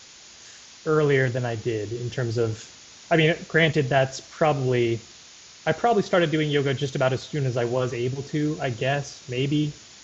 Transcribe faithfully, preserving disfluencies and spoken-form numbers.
earlier than I did in terms of, I mean, granted, that's probably, I probably started doing yoga just about as soon as I was able to, I guess, maybe.